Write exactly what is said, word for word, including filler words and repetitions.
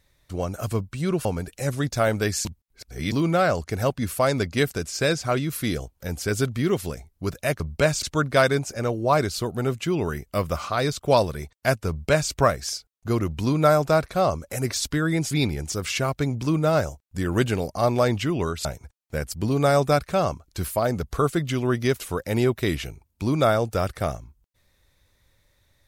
one of a beautiful moment every time they see. Blue Nile can help you find the gift that says how you feel and says it beautifully with best expert guidance and a wide assortment of jewelry of the highest quality at the best price. Go to Blue Nile dot com and experience the convenience of shopping Blue Nile, the original online jeweler sign. That's Blue Nile dot com to find the perfect jewelry gift for any occasion. Blue Nile dot com.